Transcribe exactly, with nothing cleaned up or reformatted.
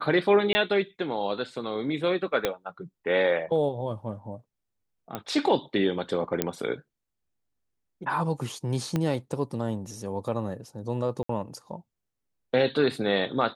カリフォルニアといっても、私その海沿いとかではなくって、おー、はいはいはい。あ、チコっていう街わかります？いやー、僕、西には行ったことないんですよ。わからないですね。どんなところなんですか？えーっとですね、まあ、